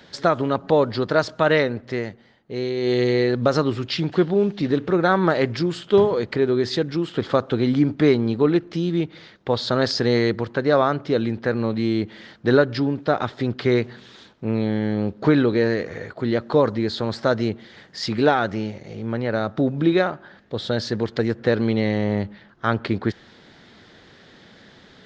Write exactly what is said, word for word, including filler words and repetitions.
stato un appoggio trasparente e basato su cinque punti del programma. È giusto, e credo che sia giusto, il fatto che gli impegni collettivi possano essere portati avanti all'interno di, della Giunta affinché mh, quello che, quegli accordi che sono stati siglati in maniera pubblica possano essere portati a termine anche in questo